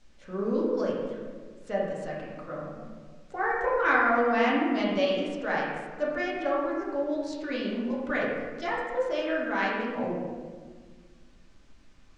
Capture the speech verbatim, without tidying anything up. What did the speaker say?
"Truly," said the second crow, "for tomorrow when midday strikes, the bridge over the gold stream will break just as they are driving over."